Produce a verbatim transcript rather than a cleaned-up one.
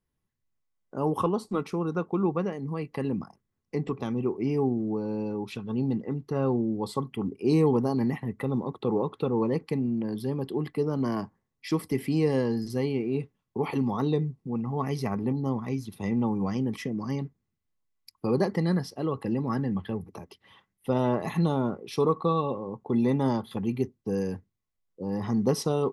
وخلصنا الشغل ده كله، وبدأ ان هو يتكلم معايا: انتوا بتعملوا ايه و- وشغالين من امتى ووصلتوا لايه؟ وبدأنا ان احنا نتكلم اكتر واكتر. ولكن زي ما تقول كده، انا شفت فيه زي ايه، روح المعلم، وان هو عايز يعلمنا وعايز يفهمنا ويوعينا لشيء معين. فبدأت إن أنا أسأله وأكلمه عن المخاوف بتاعتي. فإحنا شركاء كلنا خريجة آه، هندسة،